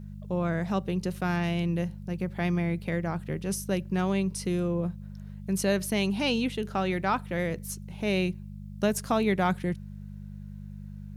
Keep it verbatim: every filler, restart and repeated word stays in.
or helping to find like a primary care doctor, just like knowing to, instead of saying, hey, you should call your doctor, it's, hey, let's call your doctor.